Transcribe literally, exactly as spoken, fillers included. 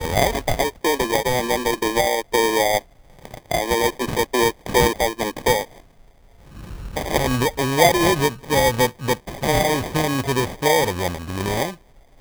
high school together, and then they developed a, uh, a relationship with boyfriend Chris. And what is it uh, that, that ties him to this Florida woman, do you know?